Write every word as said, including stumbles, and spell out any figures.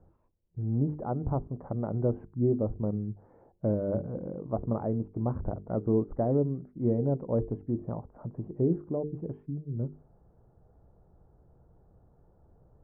nicht anpassen kann an das Spiel, was man äh, was man eigentlich gemacht hat. Also Skyrim, ihr erinnert euch, das Spiel ist ja auch zwanzig elf, glaube ich, erschienen, ne?